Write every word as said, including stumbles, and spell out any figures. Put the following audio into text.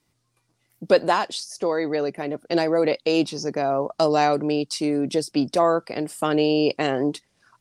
but that story really kind of, and I wrote it ages ago, allowed me to just be dark and funny and